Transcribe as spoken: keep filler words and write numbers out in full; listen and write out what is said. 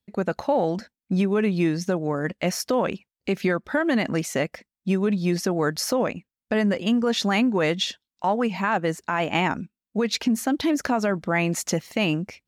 with a cold, you would use the word estoy. If you're permanently sick, you would use the word soy. But in the English language, all we have is I am, which can sometimes cause our brains to think